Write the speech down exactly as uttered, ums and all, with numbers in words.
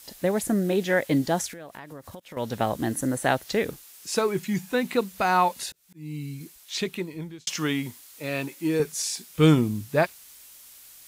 there were some major industrial agricultural developments in the South, too. So if you think about the chicken industry and its boom, that